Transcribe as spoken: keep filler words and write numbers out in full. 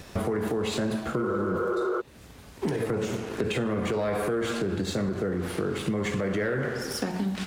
forty-four cents per for the term of July first to December thirty-first. Motion by Jared. Second.